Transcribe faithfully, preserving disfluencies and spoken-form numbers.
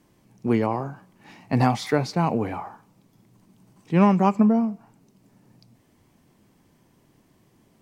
we are and how stressed out we are. Do you know what I'm talking about?